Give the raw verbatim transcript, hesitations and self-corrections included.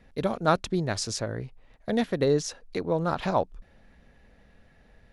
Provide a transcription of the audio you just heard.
It ought not to be necessary, and if it is, it will not help.